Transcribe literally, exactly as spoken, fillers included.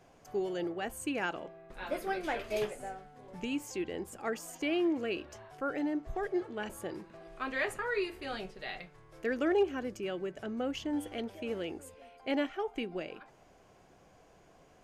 School in West Seattle. This one's my favorite though. These students are staying late for an important lesson. Andres, how are you feeling today? They're learning how to deal with emotions and feelings in a healthy way.